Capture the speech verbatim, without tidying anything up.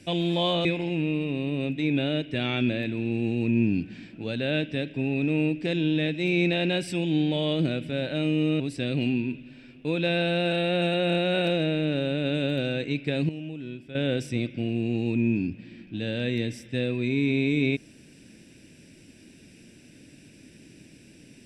الله بما تعملون ولا تكونوا كالذين نسوا الله فأنفسهم أولئك هم الفاسقون لا يستوي